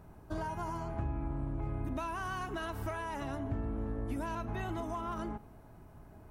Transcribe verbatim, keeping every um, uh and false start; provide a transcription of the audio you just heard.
Lover, goodbye, my friend. You have been the one.